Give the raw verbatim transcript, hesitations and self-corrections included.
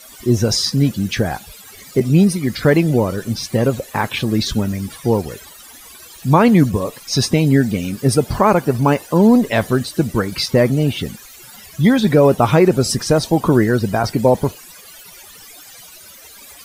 is a sneaky trap. It means that you're treading water instead of actually swimming forward. My new book, Sustain Your Game, is a product of my own efforts to break stagnation. Years ago, at the height of a successful career as a basketball professional,